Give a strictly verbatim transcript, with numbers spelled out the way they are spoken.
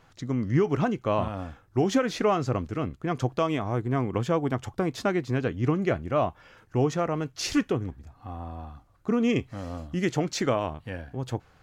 지금 위협을 하니까 아. 러시아를 싫어하는 사람들은 그냥 적당히 아 그냥 러시아하고 그냥 적당히 친하게 지내자 이런 게 아니라 러시아라면 치를 떠는 겁니다. 아. 그러니 아. 이게 정치가 예. 뭐 적